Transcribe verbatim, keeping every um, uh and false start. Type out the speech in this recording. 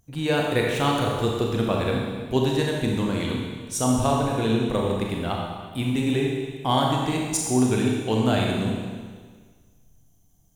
ജനകീയ രക്ഷാകർതൃത്വത്തിനു പകരം പൊതുജന പിന്തുണയിലും സംഭാവനകളിലും പ്രവർത്തിക്കുന്ന ഇന്ത്യയിലെ ആദ്യത്തെ സ്കൂളുകളിൽ ഒന്നായിരുന്നു